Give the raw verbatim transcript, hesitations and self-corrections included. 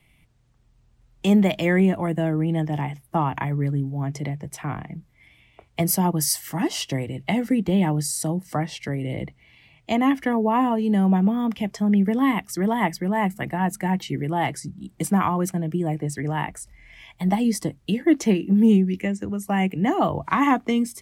in the area or the arena that I thought I really wanted at the time. And so I was frustrated. Every day I was so frustrated. And after a while, you know, my mom kept telling me, relax, relax, relax. Like, God's got you, relax. It's not always going to be like this, relax. And that used to irritate me because it was like, no, I have things